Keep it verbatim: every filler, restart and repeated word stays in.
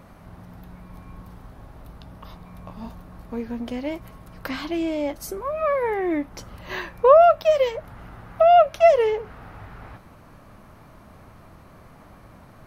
Oh, are you gonna get it? You got it! Smart! Oh, get it! Oh, get it!